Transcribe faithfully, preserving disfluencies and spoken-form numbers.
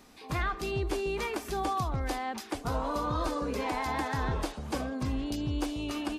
Happy birthday, Sorab. Oh yeah.